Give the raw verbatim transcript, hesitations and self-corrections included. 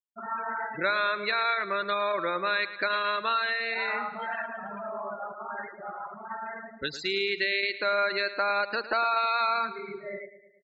Gramyar Manoramai Kamai Prasideta Yata Tata